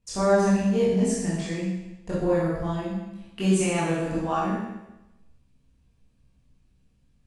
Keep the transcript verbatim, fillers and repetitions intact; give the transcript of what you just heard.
"As far as I can get in this country," the boy replied, gazing out over the water.